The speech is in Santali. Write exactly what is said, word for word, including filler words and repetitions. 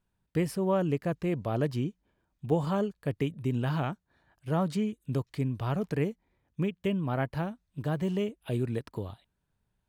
ᱯᱮᱥᱳᱣᱟ ᱞᱮᱠᱟᱛᱮ ᱵᱟᱞᱟᱡᱤ ᱵᱚᱦᱟᱞ ᱠᱟᱴᱤᱪ ᱫᱤᱱ ᱞᱟᱦᱟ ᱨᱟᱳᱡᱤ ᱫᱚᱠᱠᱷᱤᱱ ᱵᱷᱟᱨᱚᱛ ᱨᱮ ᱢᱤᱫᱴᱮᱱ ᱢᱟᱨᱟᱴᱷᱟ ᱜᱟᱫᱮᱞᱮ ᱟᱹᱭᱩᱨ ᱞᱮᱫ ᱠᱚᱣᱟᱭ ᱾